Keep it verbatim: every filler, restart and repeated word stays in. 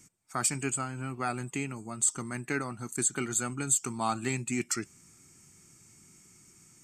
Fashion designer Valentino once commented on her physical resemblance to Marlene Dietrich.